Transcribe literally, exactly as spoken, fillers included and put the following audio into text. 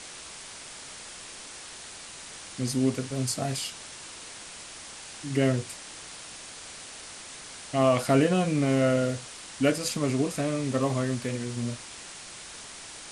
مظبوط الدانس، عايش. جامد. اه خلينا ن... دلوقتي عشان مشغول، خلينا نجربها يوم تاني بإذن الله.